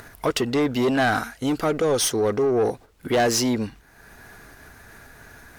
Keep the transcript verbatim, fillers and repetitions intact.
Oto de bie na nyimpa dɔɔso wɔdo wɔ wiaze mu.